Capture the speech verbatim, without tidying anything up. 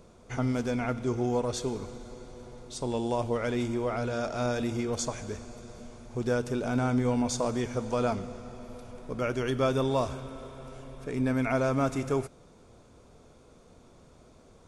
محمدًا عبده ورسوله صلى الله عليه وعلى آله وصحبه هداة الأنام ومصابيح الظلام. وبعد، عباد الله، فإن من علامات توفيق